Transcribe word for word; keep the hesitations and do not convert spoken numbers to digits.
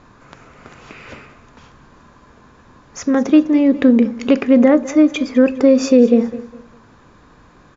смотреть на ютубе ликвидация четвертая серия